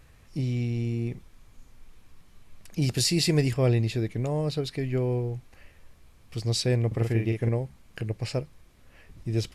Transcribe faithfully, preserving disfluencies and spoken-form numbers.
Y, y pues sí, sí me dijo al inicio de que no, sabes que yo, pues no sé, no preferiría que no, que no pasara. Y después